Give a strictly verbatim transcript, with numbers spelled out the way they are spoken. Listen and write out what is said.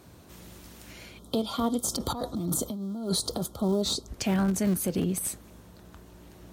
It had its departments in most of Polish towns and cities.